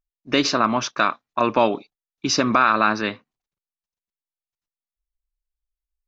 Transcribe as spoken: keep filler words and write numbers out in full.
deixa la mosca al bou i se'n va a l'ase.